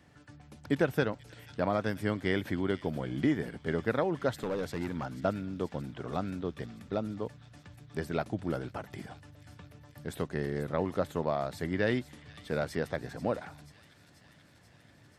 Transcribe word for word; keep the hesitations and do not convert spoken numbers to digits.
Y tercero, llama la atención que él figure como el líder, pero que Raúl Castro vaya a seguir mandando, controlando, templando desde la cúpula del partido. Esto que Raúl Castro va a seguir ahí será así hasta que se muera.